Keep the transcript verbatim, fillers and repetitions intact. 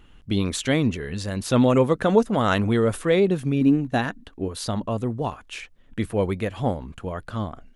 Being strangers and somewhat overcome with wine, we are afraid of meeting that or some other watch before we get home to our khan.